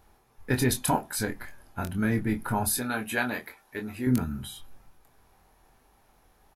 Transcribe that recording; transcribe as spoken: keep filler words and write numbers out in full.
It is toxic and may be carcinogenic in humans.